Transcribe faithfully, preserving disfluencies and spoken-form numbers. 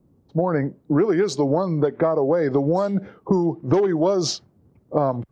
this morning really is the one that got away, the one who, though he was um,